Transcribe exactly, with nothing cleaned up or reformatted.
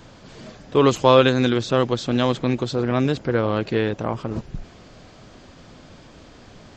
Todos los jugadores en el vestuario pues soñamos con cosas grandes, pero hay que trabajarlo.